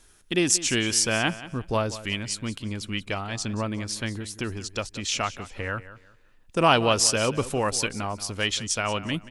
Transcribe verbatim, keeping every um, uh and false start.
"It is true, sir," replies Venus, winking his weak eyes and running his fingers through his dusty shock of hair, "that I was so before a certain observation soured me.